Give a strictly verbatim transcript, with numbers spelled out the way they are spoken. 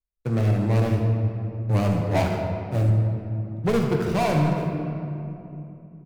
amount of money around the block. And what has become